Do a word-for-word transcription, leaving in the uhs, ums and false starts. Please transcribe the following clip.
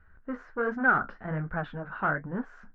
This was not an impression of hardness,